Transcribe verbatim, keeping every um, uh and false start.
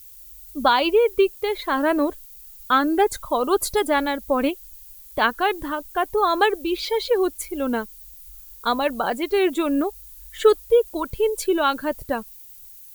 বাইরের দিকটা সারানোর আন্দাজ খরচটা জানার পরে টাকার ধাক্কা তো আমার বিশ্বাসই হচ্ছিল না। আমার বাজেটের জন্য সত্যিই কঠিন ছিল আঘাতটা।